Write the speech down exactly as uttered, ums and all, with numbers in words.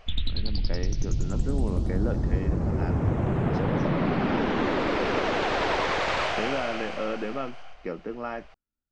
Đấy là một cái kiểu nó rất là một cái lợi thế để mà làm. Thế là nếu, uh, nếu mà kiểu tương lai